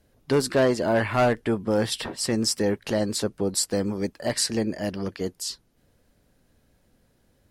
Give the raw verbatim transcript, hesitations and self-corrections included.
Those guys are hard to bust since their clan supports them with excellent advocates.